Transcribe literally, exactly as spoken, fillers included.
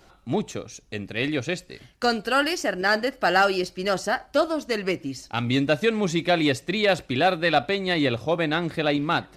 Muchos, entre ellos este. Controles, Hernández, Palau y Espinosa, todos del Betis. Ambientación musical y estrías, Pilar de la Peña y el joven Ángel Aymat.